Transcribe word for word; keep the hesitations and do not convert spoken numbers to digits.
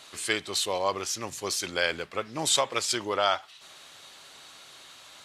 feito a sua obra se não fosse Lélia, pra, não só para segurar